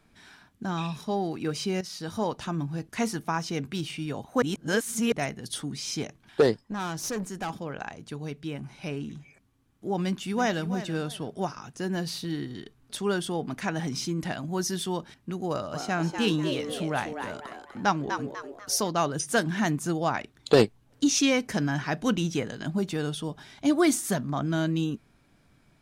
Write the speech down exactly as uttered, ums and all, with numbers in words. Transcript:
然后有些时候他们会开始发现必须有灰的时代的出现，对，那甚至到后来就会变黑。我们局外人会觉得说，哇，真的是除了说我们看了很心疼，或是说如果像电影演出来的让我们受到了震撼之外，对，一些可能还不理解的人会觉得说，哎，为什么呢？你